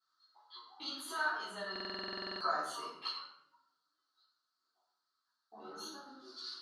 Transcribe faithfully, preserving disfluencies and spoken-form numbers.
Pizza is a classic.